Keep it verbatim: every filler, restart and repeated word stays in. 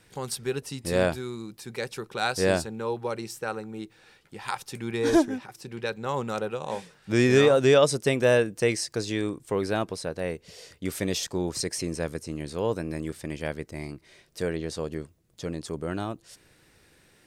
responsibility to yeah. do to get your classes, yeah. and nobody's telling me you have to do this or you have to do that. No, not at all. Do you, do you, do you also think that it takes, because you, for example, said, hey, you finish school sixteen, seventeen years old, and then you finish everything thirty years old, you turn into a burnout?